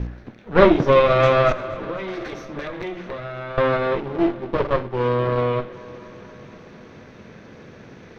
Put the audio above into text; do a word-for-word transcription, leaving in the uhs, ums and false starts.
Why is uh, why is marriage uh, unique because of the